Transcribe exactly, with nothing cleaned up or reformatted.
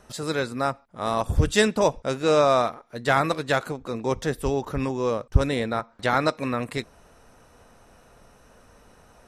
시설에서나 후진토 그 자낙 자급 그 고체 조 큰누가 전에나 자낙 난케